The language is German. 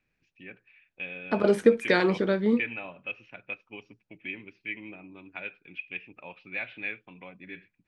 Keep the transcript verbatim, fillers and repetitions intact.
existiert. Aber Äh, das es gibt's gar gibt nicht, auch, oder wie? genau, das ist halt das große Problem, weswegen man dann halt entsprechend auch sehr schnell von Leuten identifiziert